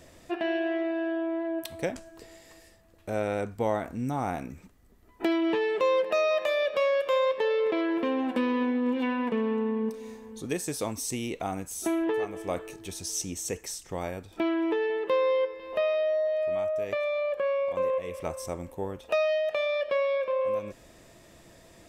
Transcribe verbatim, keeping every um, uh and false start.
Okay. Uh, bar nine. So this is on C, and it's kind of like just a C six triad. Chromatic on the A flat seven chord. And then